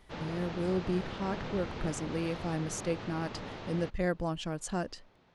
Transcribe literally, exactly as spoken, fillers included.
There will be hot work presently, if I mistake not, in the Père Blanchard's hut.